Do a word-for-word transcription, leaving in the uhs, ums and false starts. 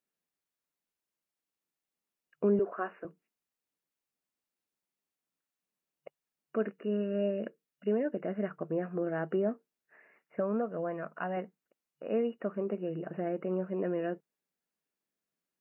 Un lujazo. Porque primero que te hace las comidas muy rápido. Segundo que bueno, a ver, he visto gente que, o sea, he tenido gente a mi alrededor